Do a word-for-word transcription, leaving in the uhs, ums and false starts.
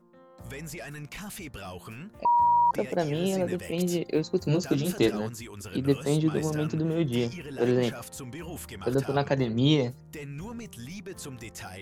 Wenn Sie einen Kaffee brauchen, der pra mim, ela depende. Eu escuto música o dia inteiro, né? E depende do momento do meu dia. Por exemplo, quando eu tô na academia.